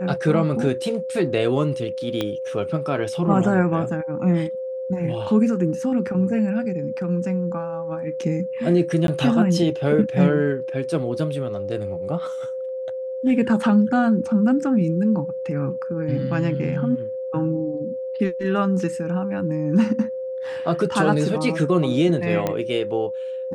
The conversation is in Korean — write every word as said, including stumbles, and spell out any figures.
아, 그러면 그러고 그 팀플 내원들끼리 그걸 평가를 서로를 하는 맞아요, 거예요? 맞아요. 네. 네, 와, 거기서도 이제 서로 경쟁을 하게 되는 경쟁과 막 이렇게 아니 그냥 다 해서 이제 같이 별, 네. 별, 별점 오 점 주면 안 되는 건가? 근데 이게 다 장단 장단점이 있는 것 같아요. 그 만약에 한 음, 너무 빌런 짓을 하면은 아, 다 그쵸. 근데 같이 솔직히 그거는 망하고 이해는 돼요. 네. 이게 뭐